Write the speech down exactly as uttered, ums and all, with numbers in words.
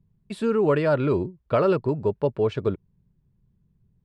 మైసూరు వోడయార్లు కళలకు గొప్ప పోషకులు.